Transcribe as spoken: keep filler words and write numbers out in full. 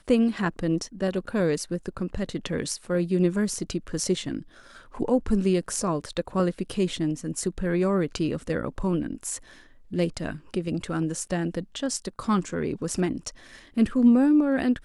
thing happened that occurs with the competitors for a university position, who openly exalt the qualifications and superiority of their opponents, later giving to understand that just the contrary was meant, and who murmur and